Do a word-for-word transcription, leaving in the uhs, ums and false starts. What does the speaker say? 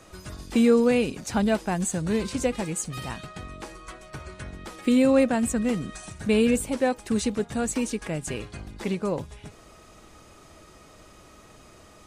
브이오에이 저녁 방송을 시작하겠습니다. 브이오에이 방송은 매일 새벽 두 시부터 세 시까지 그리고